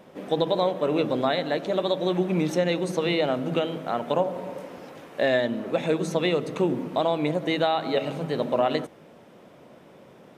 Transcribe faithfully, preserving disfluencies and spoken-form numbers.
qodobadan u qoray way badnaayeen laakiin labada qodob ugu muhiimsan ay ugu sabeeyaan bugan aan qoro een waxa ugu sabeeyay oo kow anoo mihnadayda iyo xirfadayda qoraalid